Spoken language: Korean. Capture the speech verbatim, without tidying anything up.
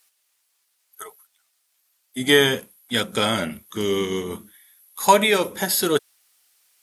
이게 약간 그 커리어 패스로